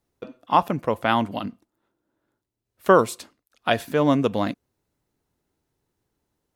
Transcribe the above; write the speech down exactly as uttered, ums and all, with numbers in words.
but often profound one. First, I fill in the blank.